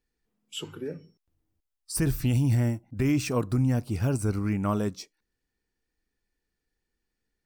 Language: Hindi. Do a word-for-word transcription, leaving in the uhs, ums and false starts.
शुक्रिया। सिर्फ यही है देश और दुनिया की हर जरूरी नॉलेज